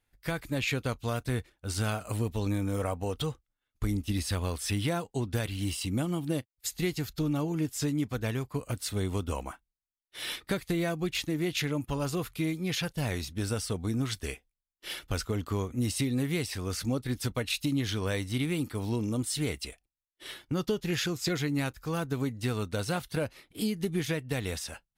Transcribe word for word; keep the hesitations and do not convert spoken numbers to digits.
«Как насчет оплаты за выполненную работу?» — поинтересовался я у Дарьи Семеновны, встретив ту на улице неподалеку от своего дома. Как-то я обычно вечером по Лазовке не шатаюсь без особой нужды, поскольку не сильно весело смотрится почти нежилая деревенька в лунном свете. Но тот решил все же не откладывать дело до завтра и добежать до леса.